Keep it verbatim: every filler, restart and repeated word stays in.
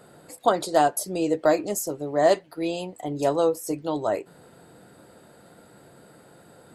This pointed out to me the brightness of the red, green, and yellow signal lights.